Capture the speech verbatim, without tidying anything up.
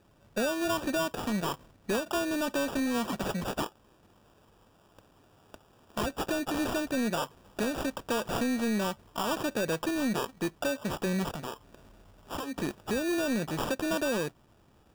大村不動産が領海沼投資を果たしました。愛知県知事選挙には現職と新人の合わせてろくにんが立候補していましたが、さんきじゅうにねんの実績などを